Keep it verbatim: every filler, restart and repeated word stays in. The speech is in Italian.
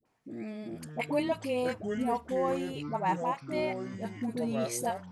Mhmm, è quello che È quello prima o che poi vabbè, a prima o parte dal poi punto di vabbè, vista